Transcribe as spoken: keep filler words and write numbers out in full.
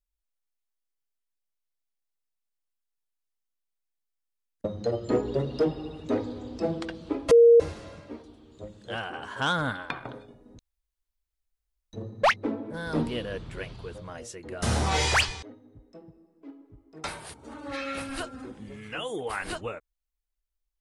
Aha! I'll get a drink with my cigar. No one works.